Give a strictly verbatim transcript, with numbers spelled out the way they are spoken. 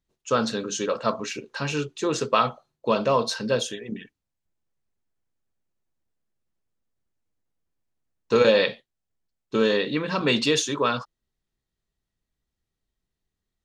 钻成一个隧道，它不是，它是就是把管道沉在水里面。对对，因为它每节水管